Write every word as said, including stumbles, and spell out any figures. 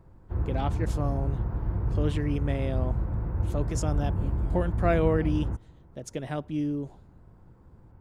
Get off your phone, close your email, focus on that important priority that's going to help you